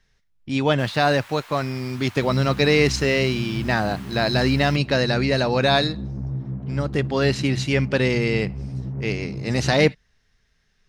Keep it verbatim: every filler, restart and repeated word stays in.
Y bueno, ya después con, viste, cuando uno crece y nada, la, la dinámica de la vida laboral, no te podés ir siempre eh, en esa época.